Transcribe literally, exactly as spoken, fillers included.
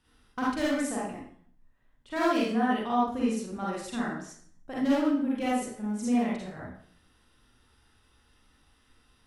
October second. Charlie is not at all pleased with Mother's terms, but no one would guess it from his manner to her.